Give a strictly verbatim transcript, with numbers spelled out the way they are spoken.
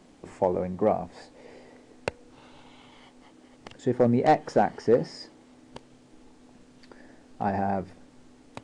following graphs. So if on the x-axis I have